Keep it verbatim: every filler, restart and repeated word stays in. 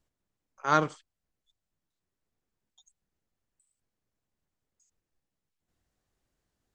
عارف.